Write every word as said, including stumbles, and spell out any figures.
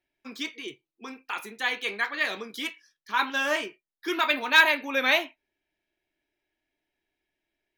มึงคิดดิมึงตัดสินใจเก่งนักไม่ใช่เหรอมึงคิดทำเลยขึ้นมาเป็นหัวหน้าแทนกูเลยไหม